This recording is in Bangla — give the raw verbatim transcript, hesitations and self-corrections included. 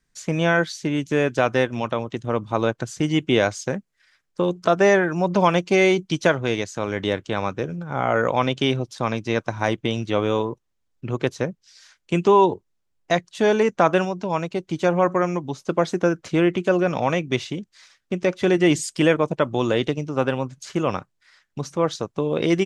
সিনিয়র সিরিজে যাদের মোটামুটি ধরো ভালো একটা সিজিপিএ আছে, তো তাদের মধ্যে অনেকেই টিচার হয়ে গেছে অলরেডি আর কি আমাদের। আর অনেকেই হচ্ছে অনেক জায়গাতে হাই পেইং জবেও ঢুকেছে। কিন্তু অ্যাকচুয়ালি তাদের মধ্যে অনেকে টিচার হওয়ার পর আমরা বুঝতে পারছি তাদের থিওরিটিক্যাল জ্ঞান অনেক বেশি, কিন্তু অ্যাকচুয়ালি যে স্কিলের কথাটা বললে এটা কিন্তু তাদের মধ্যে ছিল না। বুঝতে পারছো তো?